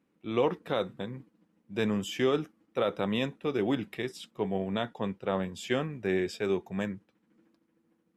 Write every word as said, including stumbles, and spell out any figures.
Lord Cadman denunció el tratamiento de Wilkes como una contravención de ese documento.